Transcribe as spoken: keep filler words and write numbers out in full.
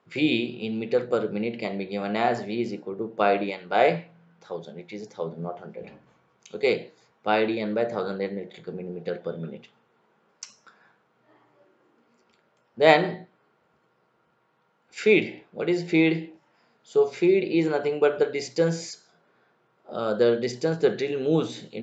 V in meter per minute can be given as V is equal to pi d n by thousand. It is a thousand, not hundred. Okay, pi d n by thousand, then it will come in meter per minute. Then feed. What is feed? So feed is nothing but the distance, uh, the distance the drill moves in